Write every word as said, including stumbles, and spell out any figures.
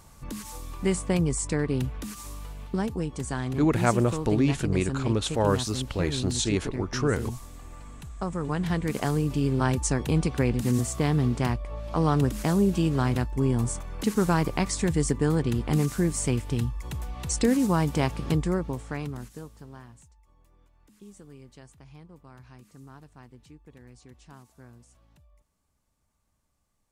This thing is sturdy. Lightweight design. Who would have enough belief in me to come as far as this place and see if it were true? Over one hundred L E D lights are integrated in the stem and deck, along with L E D light-up wheels, to provide extra visibility and improve safety. Sturdy wide deck and durable frame are built to last. Easily adjust the handlebar height to modify the Jupiter as your child grows.